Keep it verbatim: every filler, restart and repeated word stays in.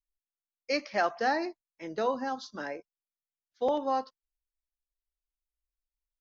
Ik help dy en do helpst my. Foarwurd.